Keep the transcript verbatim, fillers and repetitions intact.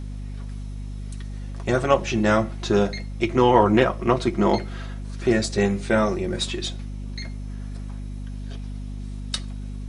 You have an option now to ignore or not ignore P S T N failure messages.